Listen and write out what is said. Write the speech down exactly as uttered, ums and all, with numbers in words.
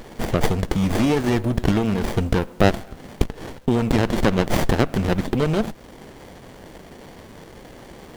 was irgendwie sehr, sehr gut gelungen ist und das passt. Und die hatte ich damals nicht gehabt und die habe ich immer noch.